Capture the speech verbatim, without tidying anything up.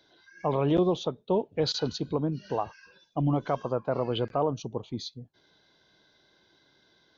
El relleu del sector és sensiblement pla, amb una capa de terra vegetal en superfície.